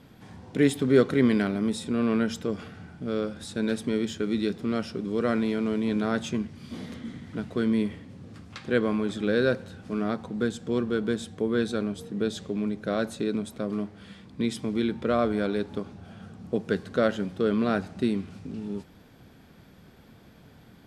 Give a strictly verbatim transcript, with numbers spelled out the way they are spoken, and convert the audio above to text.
pristup bio kriminalan. Mislim, ono nešto se ne smije više vidjeti u našoj dvorani i ono nije način na koji mi trebamo izgledati, onako bez borbe, bez povezanosti, bez komunikacije, jednostavno nismo bili pravi, ali eto, opet kažem, to je mlad tim.